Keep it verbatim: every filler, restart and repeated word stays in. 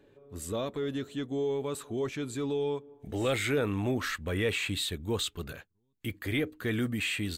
в заповедях Его восхочет зело. Блажен муж, боящийся Господа, и крепко любящий